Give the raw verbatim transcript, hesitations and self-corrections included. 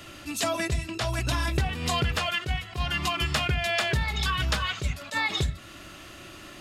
Show it in, know it like money, money, make money, money, money.